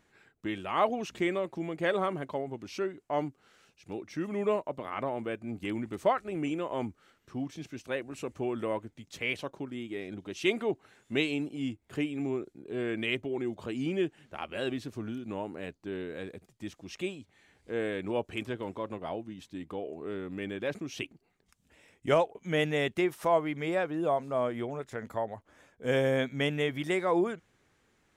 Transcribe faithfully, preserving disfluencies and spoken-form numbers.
Belarus kender, kunne man kalde ham. Han kommer på besøg om små tyve minutter og beretter om, hvad den jævne befolkning mener om Putins bestræbelser på at lokke diktatorkollegaen Lukashenko med ind i krigen mod øh, naboerne i Ukraine. Der har været visse forlyden om, at, øh, at det skulle ske. Øh, nu har Pentagon godt nok afvist det i går, øh, men øh, lad os nu se. Jo, men øh, det får vi mere at vide om, når Jonathan kommer. Øh, men øh, vi lægger ud